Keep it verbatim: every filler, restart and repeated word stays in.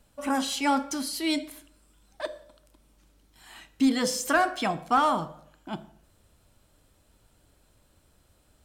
Opération tout de suite. Puis le strap, il en part.